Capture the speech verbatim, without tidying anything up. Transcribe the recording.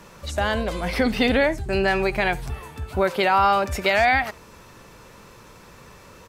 Band on my computer, and then we kind of work it out together.